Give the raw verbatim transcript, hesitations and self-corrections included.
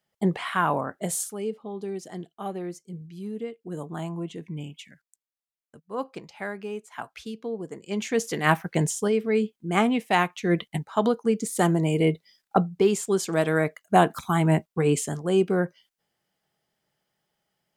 and power as slaveholders and others imbued it with a language of nature. The book interrogates how people with an interest in African slavery manufactured and publicly disseminated a baseless rhetoric about climate, race, and labor